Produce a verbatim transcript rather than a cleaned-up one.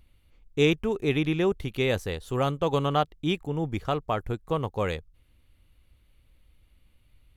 এইটো এৰি দিলেও ঠিকেই আছে, চূড়ান্ত গণনাত ই কোনো বিশাল পাৰ্থক্য নকৰে।